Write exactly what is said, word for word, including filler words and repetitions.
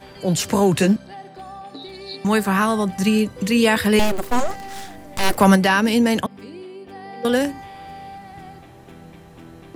ontsproten. Mooi verhaal, want drie, drie jaar geleden uh, kwam een dame in mijn